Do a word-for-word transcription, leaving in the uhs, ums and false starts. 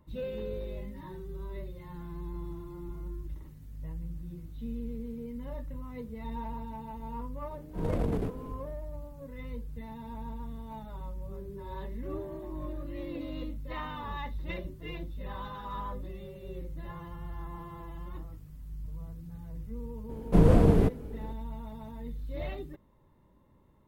Дівчина твоя, там дівчина твоя, вона журиться, вона журиться, ще й печалиться, вона журиться, ще й